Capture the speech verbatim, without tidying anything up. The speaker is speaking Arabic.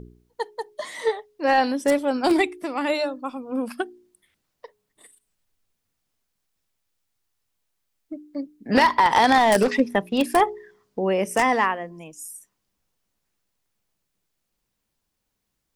لا، انا شايفه ان انا اجتماعيه ومحبوبه. لا، انا روحي خفيفه وسهله على الناس.